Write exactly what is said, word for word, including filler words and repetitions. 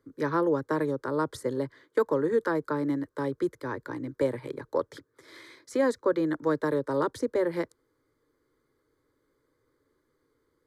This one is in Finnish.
ja halua tarjota lapselle joko lyhytaikainen tai pitkäaikainen perhe ja koti. Sijaiskodin voi tarjota lapsiperhe